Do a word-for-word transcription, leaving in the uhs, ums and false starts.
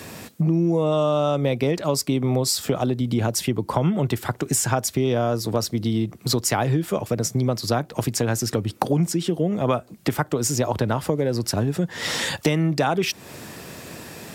nur mehr Geld ausgeben muss für alle, die die Hartz vier bekommen. Und de facto ist Hartz vier ja sowas wie die Sozialhilfe, auch wenn das niemand so sagt. Offiziell heißt es, glaube ich, Grundsicherung, aber de facto ist es ja auch der Nachfolger der Sozialhilfe. Denn dadurch